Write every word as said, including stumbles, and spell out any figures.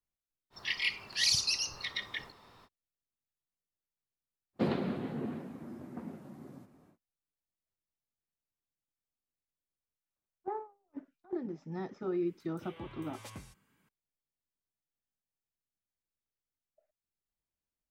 あるんですね、そういう一応サポートが。